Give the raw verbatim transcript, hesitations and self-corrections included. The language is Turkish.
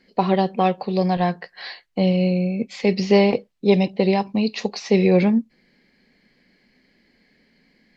baharatlar kullanarak e, sebze yemekleri yapmayı çok seviyorum.